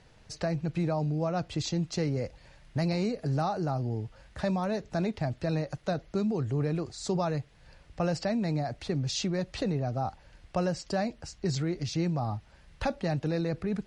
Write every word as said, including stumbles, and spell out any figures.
တိုင်းနှစ်ပြည်ထောင်မူဝါဒဖြေရှင်းချက်ရဲ့နိုင်ငံရေးအလားအလာကိုခိုင်မာတဲ့သန္နိဋ္ဌာန်ပြန်လည်အသက်သွင်းဖို့လိုတယ်လို့ဆိုပါတယ်။ပါလက်စတိုင်းနိုင်ငံအဖြစ်မရှိဘဲဖြစ်နေတာကပါလက်စတိုင်း-အစ္စရေးအရေးမှာထပ်ပြန်တလဲလဲပဋိပက္